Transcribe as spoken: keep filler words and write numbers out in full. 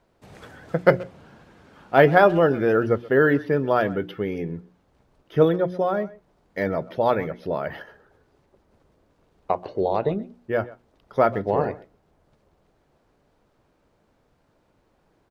I have learned that there's a very thin line between killing a fly and applauding a fly. Applauding? Yeah, clapping. Why? For it.